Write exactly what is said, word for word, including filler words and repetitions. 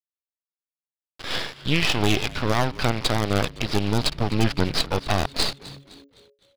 Usually a chorale cantata is in multiple movements or parts.